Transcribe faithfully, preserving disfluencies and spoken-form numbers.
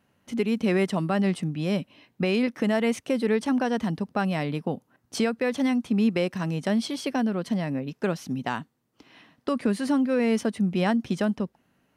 들이 대회 전반을 준비해 매일 그날의 스케줄을 참가자 단톡방에 알리고 지역별 찬양팀이 매 강의 전 실시간으로 찬양을 이끌었습니다. 또 교수 선교회에서 준비한 비전 토크